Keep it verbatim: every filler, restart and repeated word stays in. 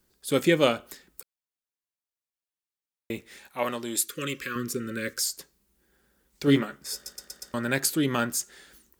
So if you have a, I want to lose twenty pounds in the next three months. In the next three months,